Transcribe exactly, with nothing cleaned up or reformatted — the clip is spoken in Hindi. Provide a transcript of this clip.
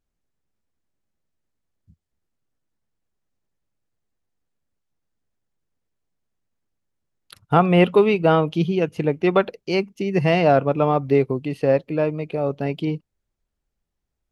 हाँ, मेरे को भी गांव की ही अच्छी लगती है, बट एक चीज है यार, मतलब आप देखो कि शहर की लाइफ में क्या होता है कि